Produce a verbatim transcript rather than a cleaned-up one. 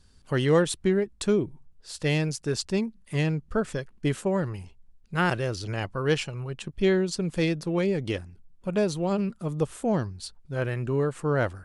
For your spirit, too, stands distinct and perfect before me, not as an apparition which appears and fades away again, but as one of the forms that endure forever.